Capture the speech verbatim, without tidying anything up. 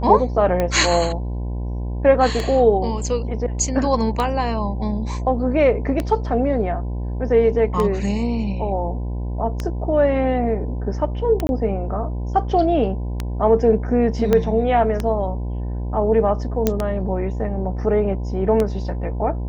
어? 모독사를 했어. 그래가지고 어, 저 이제 진도가 너무 빨라요. 어, 어 그게 그게 첫 장면이야. 그래서 이제 그 아, 그래. 어 아츠코의 그 사촌 동생인가? 사촌이 아무튼 그 집을 음. 정리하면서 아 우리 마츠코 누나의 뭐 일생은 막 불행했지 이러면서 시작될걸?